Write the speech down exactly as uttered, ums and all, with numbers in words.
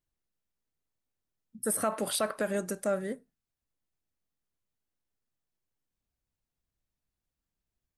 Ce sera pour chaque période de ta vie.